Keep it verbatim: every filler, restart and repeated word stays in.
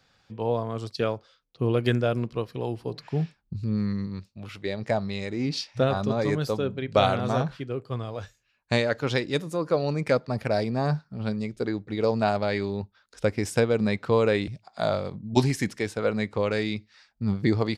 Bola máš odtiaľ tú legendárnu profilovú fotku. Hmm, už viem, kam mieríš. Tá, áno, to, to je mesto to je prípadne na zápchy dokonale. Hej, akože je to celkom unikátna krajina, že niektorí ju prirovnávajú k takej severnej Kórei, uh, buddhistickej severnej Kórei v juhovýchodnej